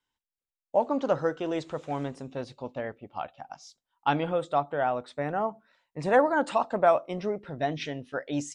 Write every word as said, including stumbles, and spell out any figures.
Welcome to the Hercules Performance and Physical Therapy Podcast. I'm your host, Doctor Alex Fano, and today we're going to talk about injury prevention for A C